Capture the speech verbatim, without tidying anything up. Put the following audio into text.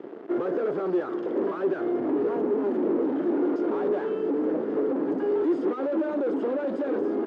Başla efendim ya. Haydi. Haydi. İsmail efendi sonra içeriz.